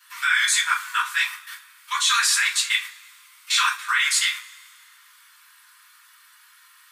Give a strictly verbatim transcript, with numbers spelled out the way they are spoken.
Those who have nothing, what shall I say to you? Shall I praise you?